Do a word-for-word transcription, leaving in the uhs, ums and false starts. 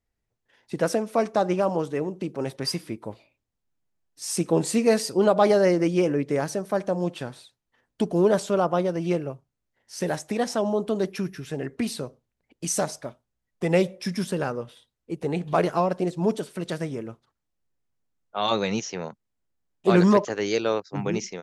Si te hacen falta, digamos, de un tipo en específico, si consigues una valla de, de hielo y te hacen falta muchas, tú con una sola valla de hielo se las tiras a un montón de chuchus en el piso y ¡zasca! Tenéis chuchus helados y tenéis varias, ahora tienes muchas flechas de hielo. Oh, buenísimo. Y Oh, lo las mismo, flechas de hielo son ujú, buenísimas.